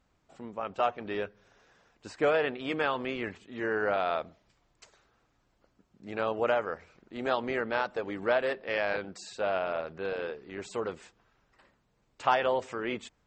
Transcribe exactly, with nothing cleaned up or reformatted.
from if I'm talking to you, just go ahead and email me your, your uh, you know, whatever. Email me or Matt that we read it and uh, the your sort of title for each